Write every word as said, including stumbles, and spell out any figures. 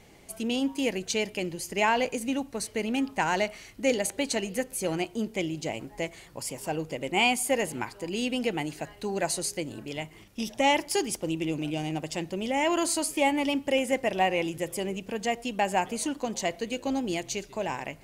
Investimenti in ricerca industriale e sviluppo sperimentale della specializzazione intelligente, ossia salute e benessere, smart living e manifattura sostenibile. Il terzo, disponibile un milione novecentomila euro, sostiene le imprese per la realizzazione di progetti basati sul concetto di economia circolare.